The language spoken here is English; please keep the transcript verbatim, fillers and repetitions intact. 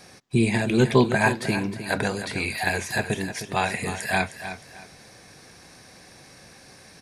He had little batting ability as evidenced by his average.